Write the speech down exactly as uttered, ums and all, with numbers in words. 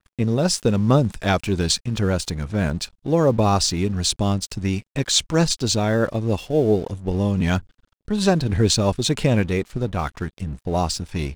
In less than a month after this interesting event, Laura Bassi, in response to the expressed desire of the whole of Bologna, presented herself as a candidate for the doctorate in philosophy.